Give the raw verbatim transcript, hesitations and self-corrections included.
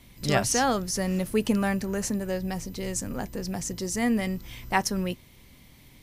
to yes. ourselves. And if we can learn to listen to those messages and let those messages in, then that's when we